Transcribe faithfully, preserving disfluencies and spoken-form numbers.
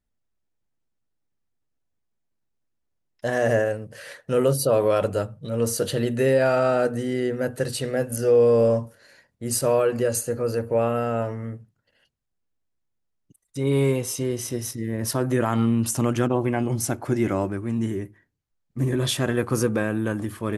Eh, non lo so, guarda, non lo so, c'è l'idea di metterci in mezzo i soldi a queste cose qua. mm, Sì, sì, sì, sì, i soldi ran- stanno già rovinando un sacco di robe, quindi meglio lasciare le cose belle al di fuori.